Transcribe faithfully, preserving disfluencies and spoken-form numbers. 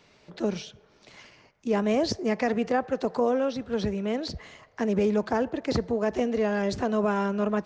sectors. I a més, n'hi ha que arbitrar protocols i procediments a nivell local perquè se pugui atendre a aquesta nova normativa